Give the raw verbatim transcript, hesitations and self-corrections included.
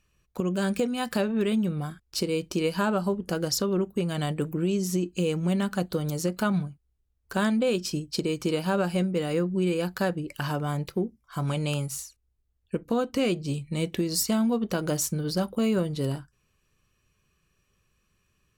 Kuruga nk'emyaka bibiri enyuma kireetire habaho obutagasi oburikwingana degrees emwe n'akatonyeze kamwe, kandi eki kireetire habaho embira y'obwire y'akabi aha bantu hamwe n'ensi. Ripoota egi neetwijusya ngu obutagasi nibuza kweyongyera